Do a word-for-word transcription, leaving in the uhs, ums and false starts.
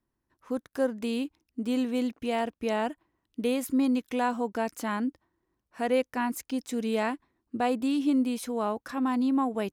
Hood कर दी, दिल will प्यार प्यार, देश में निकला होगा चांद, हरे कांच की चूड़ियां बाइदि हिन्दी श'आव खामानि मावबाय।